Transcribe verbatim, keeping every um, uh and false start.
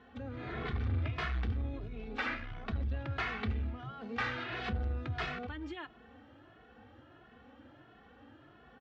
पंजा